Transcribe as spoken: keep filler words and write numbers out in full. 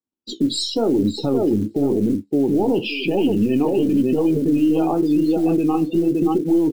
It's so intelligent for them. What a shame they're not going to be going to the I C C under nineteen World